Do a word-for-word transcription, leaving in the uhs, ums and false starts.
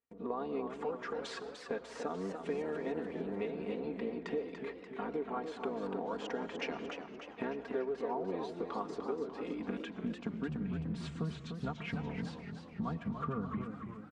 Lying fortress that some fair enemy may any day take, either by storm or stratagem, and there was always the possibility that Mister Brittermain's first nuptials might occur here.